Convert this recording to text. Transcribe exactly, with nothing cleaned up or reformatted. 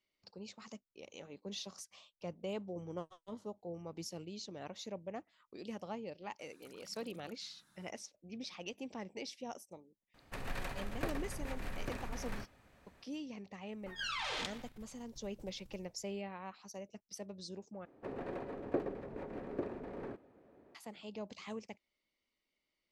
تكونيش واحده يعني يكون الشخص كذاب ومنافق وما بيصليش وما يعرفش ربنا ويقول لي هتغير. لا يعني سوري معلش انا اسفه، دي مش حاجات ينفع نتناقش فيها اصلا. انما مثلا انت عصبي، اوكي يعني تعامل. عندك مثلا شويه مشاكل نفسيه حصلت لك بسبب ظروف معينه، احسن حاجه وبتحاول